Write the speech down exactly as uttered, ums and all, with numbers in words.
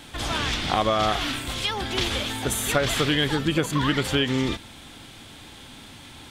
Aber das heißt natürlich nicht, dass wir gewinnen, deswegen